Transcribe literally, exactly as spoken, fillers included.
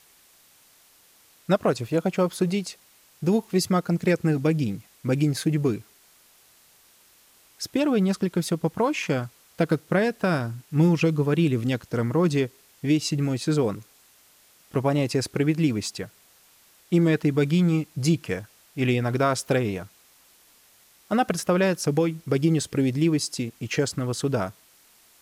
Напротив, я хочу обсудить двух весьма конкретных богинь, богинь судьбы. С первой несколько все попроще, так как про это мы уже говорили в некотором роде весь седьмой сезон. Про понятие справедливости. Имя этой богини — Дике, или иногда Астрея. Она представляет собой богиню справедливости и честного суда.